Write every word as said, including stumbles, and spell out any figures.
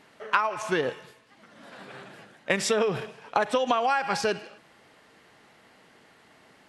outfit. And so I told my wife, I said,